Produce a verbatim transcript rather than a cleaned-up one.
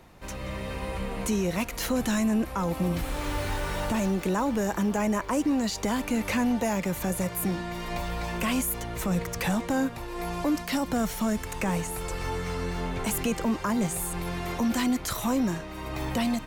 Direkt vor deinen Augen. Dein Glaube an deine eigene Stärke kann Berge versetzen. Geist folgt Körper und Körper folgt Geist. Es geht um alles. Um deine Träume, deine